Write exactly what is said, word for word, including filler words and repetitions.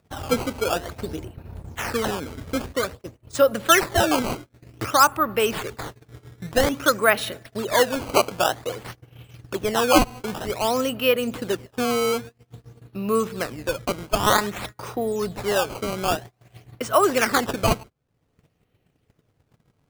physical activity. Physical activity. So the first thing is proper basics, then progression. We always talk about this. But you know what? If you only get into the cool movement, the advanced cool drills, it's always going to hunt you back.